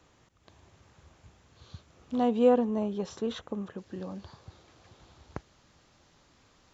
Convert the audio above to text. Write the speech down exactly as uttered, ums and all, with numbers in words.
наверное я слишком влюблен